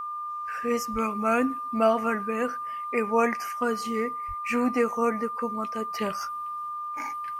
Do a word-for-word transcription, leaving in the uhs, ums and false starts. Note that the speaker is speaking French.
Chris Berman, Marv Albert et Walt Frazier jouent des rôles de commentateurs.